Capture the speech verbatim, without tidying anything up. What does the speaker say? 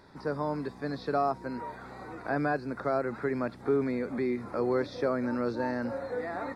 To home to finish it off, and I imagine the crowd would pretty much boo me. It would be a worse showing than Roseanne. Yeah.